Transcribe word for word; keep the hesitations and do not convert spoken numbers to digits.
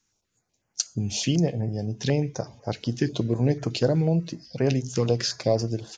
Infine, negli anni trenta, l'architetto Brunetto Chiaramonti realizzò l'ex Casa del Fabbro.